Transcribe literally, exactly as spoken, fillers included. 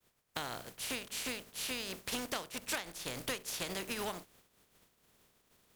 呃去去去拼斗去赚钱，对钱的欲望。